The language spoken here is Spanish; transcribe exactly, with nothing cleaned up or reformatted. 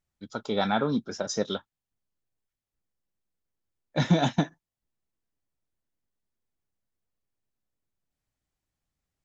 FIFA que ganaron y pues hacerla.